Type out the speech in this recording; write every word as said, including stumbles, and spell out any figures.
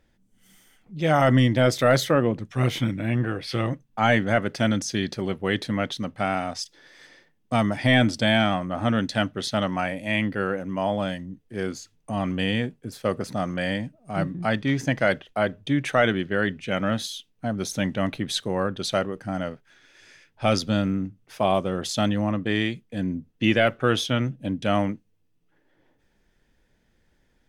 Yeah, I mean, Esther, I struggle with depression and anger, so I have a tendency to live way too much in the past. Um, hands down, one hundred ten percent of my anger and mulling is on me, is focused on me. I'm, Mm-hmm. I do think I, I do try to be very generous. I have this thing, don't keep score, decide what kind of husband, father, son you want to be, and be that person, and don't